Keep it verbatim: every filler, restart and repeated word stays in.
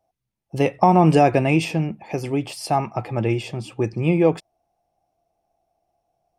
The Onondaga Nation has reached some accommodations with New York